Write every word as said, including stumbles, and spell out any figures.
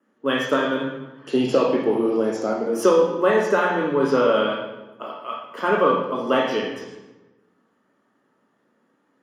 Lance Diamond. Can you tell people who Lance Diamond is? So Lance Diamond was a, a, a kind of a, a legend